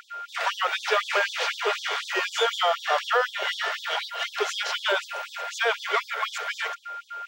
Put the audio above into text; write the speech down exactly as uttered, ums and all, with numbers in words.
the young man is in a very good position as I said, you don't want to be